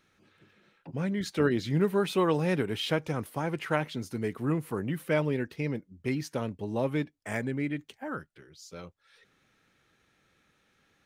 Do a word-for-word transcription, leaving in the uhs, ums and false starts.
My news story is Universal Orlando to shut down five attractions to make room for a new family entertainment based on beloved animated characters. So